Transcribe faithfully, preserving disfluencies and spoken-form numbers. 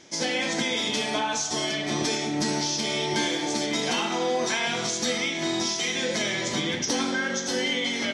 Saves me if I swing a leak. She bends me, I don't have to speak. She defends me, a trucker's dream.